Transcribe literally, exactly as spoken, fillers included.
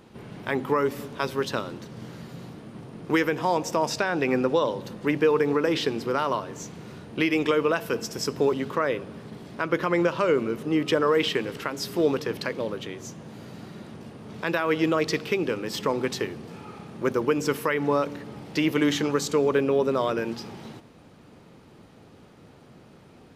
and growth has returned. We have enhanced our standing in the world, rebuilding relations with allies, leading global efforts to support Ukraine, and becoming the home of a new generation of transformative technologies. And our United Kingdom is stronger too, with the Windsor Framework, devolution restored in Northern Ireland,